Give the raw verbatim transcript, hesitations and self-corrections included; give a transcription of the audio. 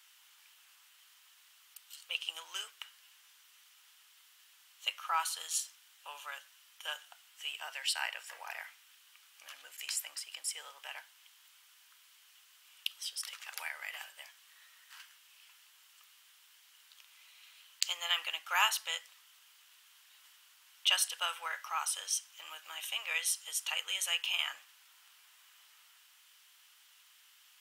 Just making a loop that crosses over the, the other side of the wire. I'm going to move these things so you can see a little better. Let's just take that wire right out of there. And then I'm going to grasp it just above where it crosses, and with my fingers, as tightly as I can,